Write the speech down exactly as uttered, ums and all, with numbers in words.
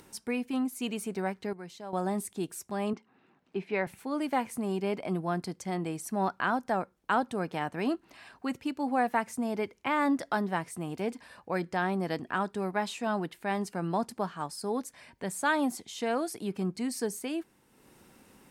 This briefing, C D C Director Rochelle Walensky explained, if you're fully vaccinated and want to attend a small outdoor outdoor gathering with people who are vaccinated and unvaccinated, or dine at an outdoor restaurant with friends from multiple households, the science shows you can do so safely.